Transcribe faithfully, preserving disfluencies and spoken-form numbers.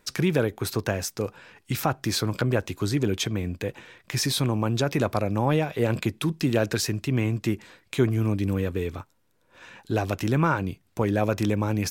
scrivere questo testo i fatti sono cambiati così velocemente che si sono mangiati la paranoia e anche tutti gli altri sentimenti che ognuno di noi aveva. Lavati le mani, poi lavati le mani